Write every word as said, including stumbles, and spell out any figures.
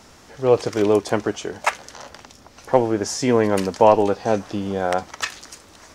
relatively low temperature. Probably the sealing on the bottle that had the uh,